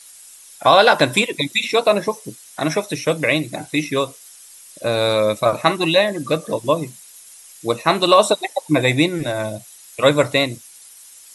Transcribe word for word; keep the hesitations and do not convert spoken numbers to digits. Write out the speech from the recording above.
اه لا، كان في كان في شياط، انا شفته، انا شفت الشياط بعيني، كان في شياط. آه فالحمد لله يعني بجد والله. والحمد لله اصلا ان احنا كنا جايبين آه درايفر تاني.